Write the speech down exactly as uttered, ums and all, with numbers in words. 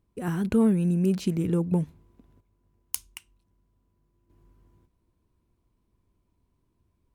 Àádọ́rin ní méjìlélọ́gbọ̀n.